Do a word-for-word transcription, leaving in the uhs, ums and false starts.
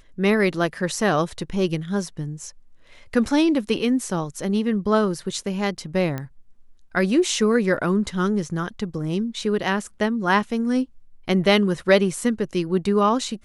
married like herself to pagan husbands, complained of the insults and even blows which they had to bear. "Are you sure your own tongue is not to blame?" she would ask them laughingly, and then with ready sympathy would do all she